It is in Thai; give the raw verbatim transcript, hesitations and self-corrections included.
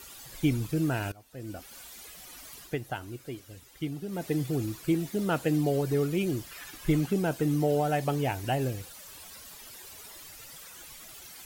พิมพ์ขึ้นมาแล้วเป็นแบบเป็นสามมิติเลยพิมพ์ขึ้นมาเป็นหุ่นพิมพ์ขึ้นมาเป็นโมเดลลิ่งพิมพ์ขึ้นมาเป็นโมอะไรบางอย่างได้เลย